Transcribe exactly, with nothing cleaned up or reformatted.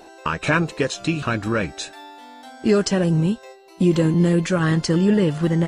I can't get dehydrate. You're telling me? You don't know dry until you live with an